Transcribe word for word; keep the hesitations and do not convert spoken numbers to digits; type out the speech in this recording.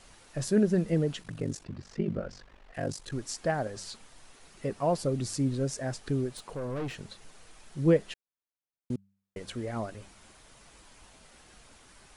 As soon as an image begins to deceive us as to its status, it also deceives us as to its correlations, which is its reality.